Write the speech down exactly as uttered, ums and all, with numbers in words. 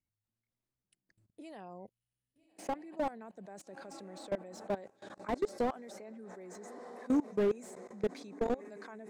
You know, some people are not the best at customer service, but I just don't understand who raises who raise the people, the kind of